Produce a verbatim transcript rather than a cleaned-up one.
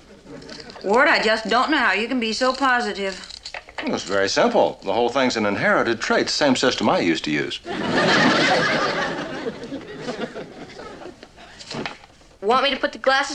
Ward, I just don't know how you can be so positive. Well, it's very simple. The whole thing's an inherited trait, the same system I used to use. Want me to put the glasses